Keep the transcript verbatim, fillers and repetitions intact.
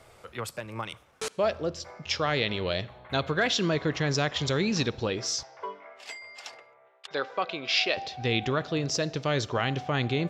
you're spending money. But let's try anyway. Now, progression microtransactions are easy to place. They're fucking shit. They directly incentivize grindifying gameplay